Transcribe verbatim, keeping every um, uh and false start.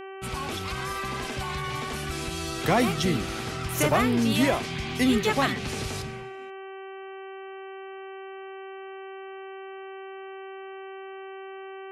Gaijin Seven Year in Japan.